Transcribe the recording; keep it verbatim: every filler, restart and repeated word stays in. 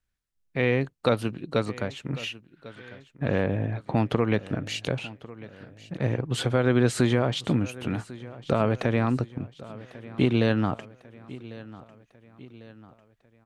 E gazı gazı kaçmış. E, kontrol etmemişler. E, bu sefer de bir de sıcağı açtım üstüne. Daha beter yandık mı? Birilerini arıyor.